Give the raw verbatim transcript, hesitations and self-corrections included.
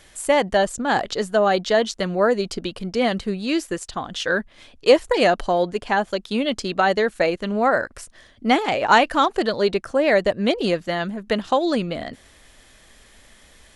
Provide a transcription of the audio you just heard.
said thus much, as though I judged them worthy to be condemned who use this tonsure, if they uphold the Catholic unity by their faith and works. Nay, I confidently declare that many of them have been holy men,